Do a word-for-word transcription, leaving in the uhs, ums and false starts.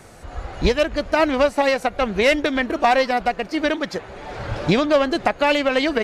இதற்குத்தான் விவசாய சட்டம் வேண்டும் என்று பாரதிய ஜனதா கட்சி விரும்புச்சு. இவங்க வந்து தக்காளி விலையும்